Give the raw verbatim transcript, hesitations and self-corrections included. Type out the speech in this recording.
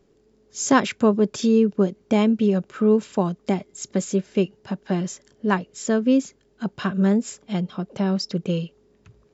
Such property would then be approved for that specific purpose, like serviced apartments and hotels today.